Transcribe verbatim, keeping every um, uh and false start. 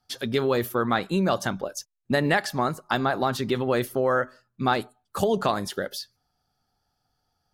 a giveaway for my email templates. Then next month, I might launch a giveaway for my cold calling scripts.